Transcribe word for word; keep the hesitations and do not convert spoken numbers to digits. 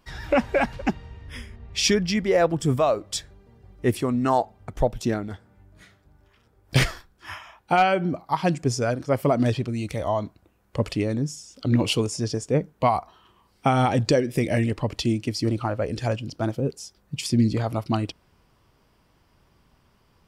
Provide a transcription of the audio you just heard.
Should you be able to vote if you're not a property owner? um, one hundred percent, because I feel like most people in the U K aren't property owners. I'm not sure the statistic, but uh, I don't think owning a property gives you any kind of like intelligence benefits. It just means you have enough money to